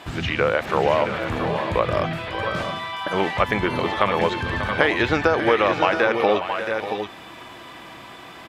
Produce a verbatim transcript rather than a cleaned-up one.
Vegeta after a while. But uh, I think the comment was, "Hey, isn't that what uh, my dad called my dad called?"